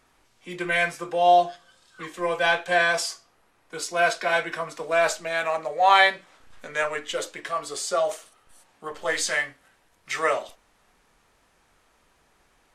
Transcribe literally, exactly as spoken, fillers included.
He demands the ball. We throw that pass. This last guy becomes the last man on the line, and then it just becomes a self-replacing drill.